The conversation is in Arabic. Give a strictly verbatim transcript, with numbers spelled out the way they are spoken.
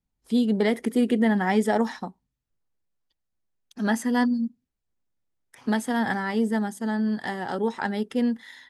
في بلاد كتير جدا انا عايزة اروحها. مثلا مثلا انا عايزة مثلا آه، اروح اماكن